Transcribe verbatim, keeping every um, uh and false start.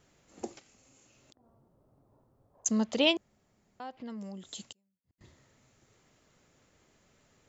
смотреть бесплатно мультики